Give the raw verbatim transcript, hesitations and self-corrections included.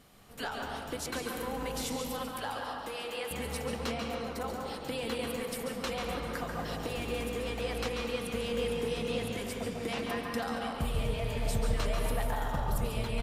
Bitch, cut your phone, make sure it's on the floor. Bad ass bitch with a bag on the dope. Bad ass bitch with a bag on the coke. Bad ass, bad ass, bad ass, bad ass, bad ass bitch with a bag on the dope. Bad ass bitch with a bag for the up. Bad ass.